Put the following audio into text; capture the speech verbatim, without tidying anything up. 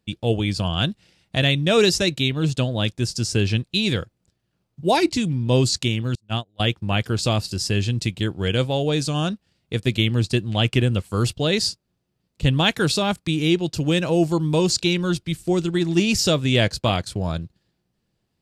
the always on, and I noticed that gamers don't like this decision either. Why do most gamers not like Microsoft's decision to get rid of always on if the gamers didn't like it in the first place? Can Microsoft be able to win over most gamers before the release of the Xbox One?